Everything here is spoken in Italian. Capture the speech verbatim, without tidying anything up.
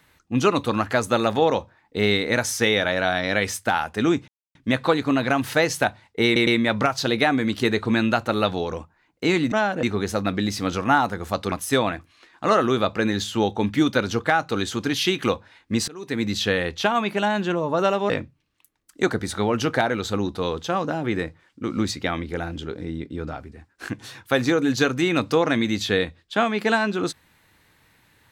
Un giorno torno a casa dal lavoro e era sera, era, era estate. Lui mi accoglie con una gran festa e mi abbraccia le gambe e mi chiede com'è andata al lavoro. E io gli dico che è stata una bellissima giornata, che ho fatto un'azione. Allora lui va a prendere il suo computer giocattolo, il suo triciclo, mi saluta e mi dice «Ciao Michelangelo, vado a lavorare». Io capisco che vuol giocare, lo saluto «Ciao Davide». Lui, lui si chiama Michelangelo e io, io Davide. Fa il giro del giardino, torna e mi dice «Ciao Michelangelo».